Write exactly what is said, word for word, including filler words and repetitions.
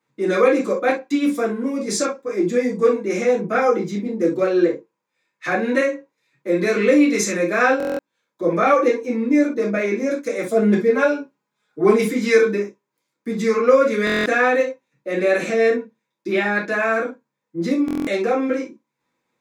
ina waɗi ko ɓatti fannuuji sappo e joyi gonɗi heen baawɗi jibinde golle. Hande e nder leydi Sénégal ko mbawɗen innirde mbaylirka e fannu pinal woni fijirde pijirlooji wentaare e nder heen tiyatar, jimmi e ngamri